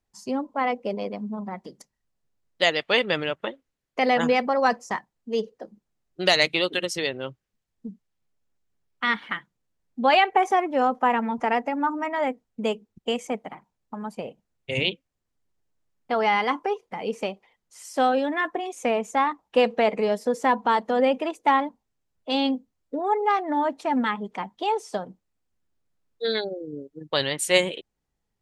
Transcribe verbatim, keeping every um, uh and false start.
para que le demos un ratito. Dale, pues, envíamelo, pues. Te lo Ah, envié por WhatsApp. Listo. dale, aquí lo estoy recibiendo. Ajá. Voy a empezar yo para mostrarte más o menos de, de qué se trata. ¿Cómo se? Ok. Te voy a dar las pistas. Dice, soy una princesa que perdió su zapato de cristal en una noche mágica. ¿Quién soy? Mm, bueno, ese es